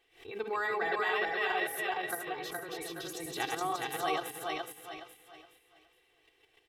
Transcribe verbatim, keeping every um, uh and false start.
The more I read about it, as revelation just in general, it's like,